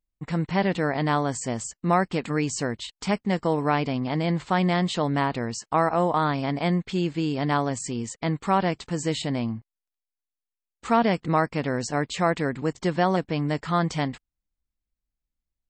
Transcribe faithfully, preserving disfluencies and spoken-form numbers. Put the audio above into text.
competitor analysis, market research, technical writing and in financial matters R O I and N P V analyses and product positioning. Product marketers are chartered with developing the content